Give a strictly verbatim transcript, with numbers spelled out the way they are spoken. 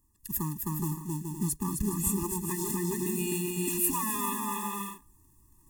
Enfin, enfin, non, non, non, c'est pas un sport, c'est vraiment pas